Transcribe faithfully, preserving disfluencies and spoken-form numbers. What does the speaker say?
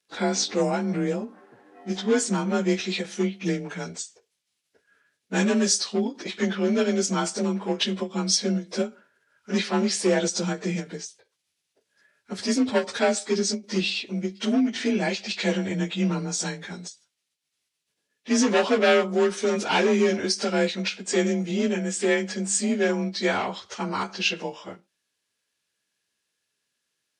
Hast Raw and Real, wie du als Mama wirklich erfüllt leben kannst. Mein Name ist Ruth, ich bin Gründerin des Mastermom-Coaching-Programms für Mütter und ich freue mich sehr, dass du heute hier bist. Auf diesem Podcast geht es um dich und wie du mit viel Leichtigkeit und Energie Mama sein kannst. Diese Woche war wohl für uns alle hier in Österreich und speziell in Wien eine sehr intensive und ja auch dramatische Woche.